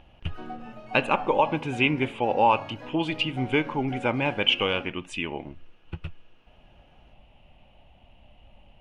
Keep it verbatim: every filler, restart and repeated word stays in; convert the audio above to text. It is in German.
Als Abgeordnete sehen wir vor Ort die positiven Wirkungen dieser Mehrwertsteuerreduzierung.